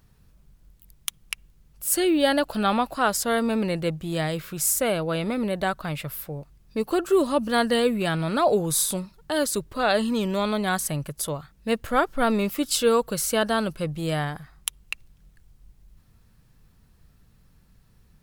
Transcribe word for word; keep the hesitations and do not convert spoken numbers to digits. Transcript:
Sewia ne konama kwa asɔre memene da bia efrisɛ wɔyɛ memene da kwanhwɛfo. Mekoduru hɔ benada awia no na ɔwusu, ɛsupo a ahini no no nya asenketo a. Me prapra me mfikyire okwasiada no pa bia.